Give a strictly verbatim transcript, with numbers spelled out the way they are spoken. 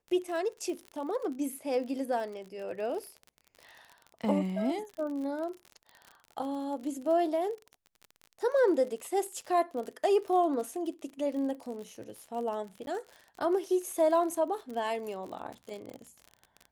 bir tane çift, tamam mı? Biz sevgili zannediyoruz. Ondan Ee? sonra aa, biz böyle tamam dedik, ses çıkartmadık. Ayıp olmasın, gittiklerinde konuşuruz falan filan. Ama hiç selam sabah vermiyorlar Deniz.